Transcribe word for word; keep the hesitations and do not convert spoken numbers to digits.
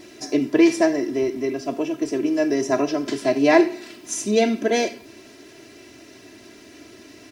empresas, de, de, de los apoyos que se brindan de desarrollo empresarial, siempre